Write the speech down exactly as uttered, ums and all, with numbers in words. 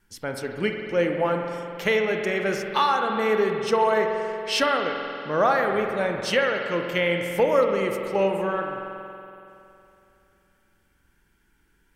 Spencer Gleek, play one. Kayla Davis, Automated Joy. Charlotte, Mariah Weekland, Jericho Kane, Four Leaf Clover.